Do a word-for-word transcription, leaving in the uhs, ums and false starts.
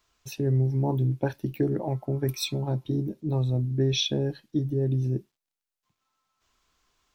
C'est le mouvement d'une particule en convection rapide dans un bécher idéalisé.